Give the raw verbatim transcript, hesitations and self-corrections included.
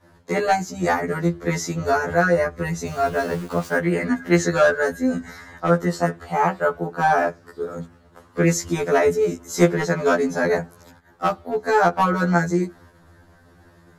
त्यसलाई चाहिँ hydraulic pressing गरेर या प्रेसिङ गरेर कसरी हैन प्रेस गरेर चाहिँ अब त्यसलाई फ्याट र कोका प्रेस केकलाई चाहिँ सेपरेसन गरिन्छ क्या। अब कोका पाउडरमा चाहिँ